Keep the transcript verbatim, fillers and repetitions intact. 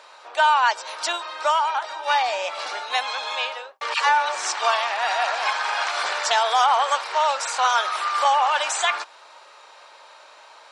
Gods to Broadway, remember me to Herald Square. Tell all the folks on forty-second